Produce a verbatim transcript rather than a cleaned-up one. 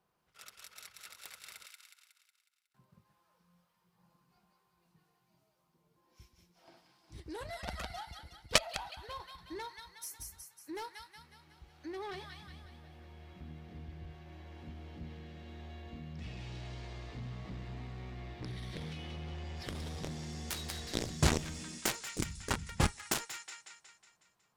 No, no, no, no, ¿qué, qué? No, no, no, no, no, eh.